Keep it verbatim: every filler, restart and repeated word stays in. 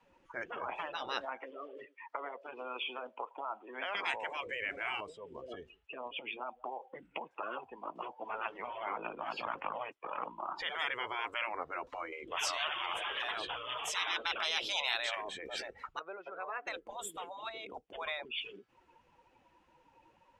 Eh, no, eh, no, ma anche noi abbiamo preso delle società importanti. Eh, vabbè, che va bene, però insomma, sì. Siamo società un po' importanti, ma non come la Juve, la giocata noi, però. Ma... Sì, noi arrivava a Verona, però poi. Sì, sì, ma Pagliachini arrivò. Sì, sì, sì. Ma ve lo giocavate il posto voi oppure?